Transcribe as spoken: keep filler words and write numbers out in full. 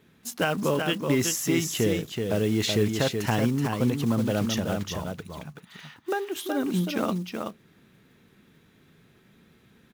در واقع قصه‌ای که برای شرکت تعیین میکنه که من برم چقدر وام بگیرم. من دوست دارم اینجا